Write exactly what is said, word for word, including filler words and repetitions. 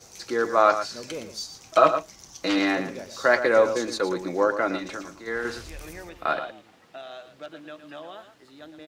gearbox no games. up and crack it open so we can work on the internal gears. Uh, Brother Noah is a young man.